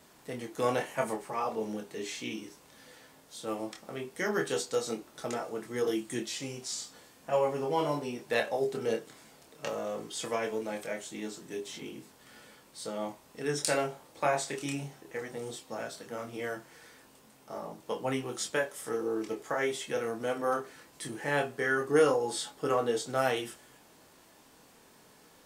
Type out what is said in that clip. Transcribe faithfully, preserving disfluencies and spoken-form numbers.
then you're going to have a problem with this sheath. So, I mean, Gerber just doesn't come out with really good sheaths. However, the one on the that Ultimate um, survival knife actually is a good sheath. So, it is kind of plasticky. Everything's plastic on here. Um, but what do you expect for the price? You got to remember to have Bear Grylls put on this knife.